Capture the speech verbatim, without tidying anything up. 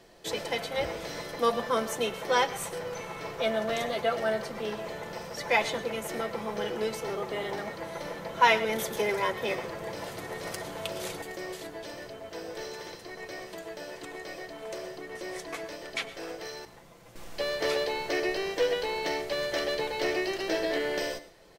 Actually touching it. Mobile homes need flex in the wind. I don't want it to be scratching up against the mobile home when it moves a little bit and the high winds we get around here.